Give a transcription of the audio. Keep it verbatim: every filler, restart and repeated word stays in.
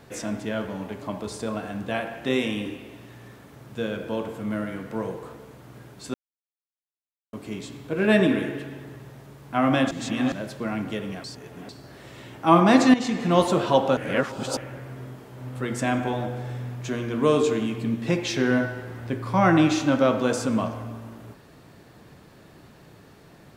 Santiago de Compostela, and that day the boat of Amerio broke. So that's the occasion. But at any rate, our imagination, that's where I'm getting at. Our imagination can also help us there. For example, during the Rosary, you can picture the coronation of our Blessed Mother.